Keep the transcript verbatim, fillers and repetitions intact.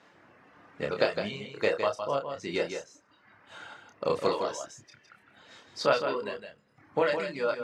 They look at me, look at the passport, and say yes. Or follow us. So I followed them. What I think you are